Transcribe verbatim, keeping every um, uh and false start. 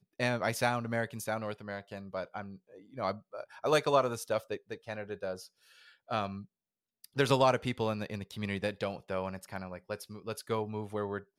and I sound American, sound North American, but I'm, you know, I, I like a lot of the stuff that, that Canada does. Um, there's a lot of people in the in the community that don't, though, and it's kind of like let's move, let's go move where we're